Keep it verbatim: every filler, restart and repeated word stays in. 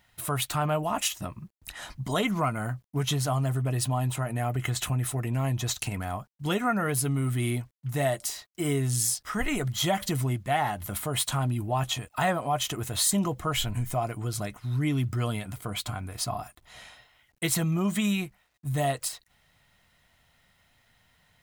first time I watched them. Blade Runner, which is on everybody's minds right now because twenty forty-nine just came out. Blade Runner is a movie that is pretty objectively bad the first time you watch it. I haven't watched it with a single person who thought it was like really brilliant the first time they saw it. It's a movie that